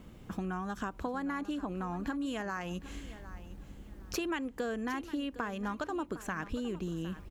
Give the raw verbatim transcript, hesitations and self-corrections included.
ของน้องแล้วครับเพราะว่าหน้าที่ของน้องถ้ามีอะไรที่มันเกินหน้าที่ไปน้องก็ต้องมาปรึกษาพี่อยู่ดี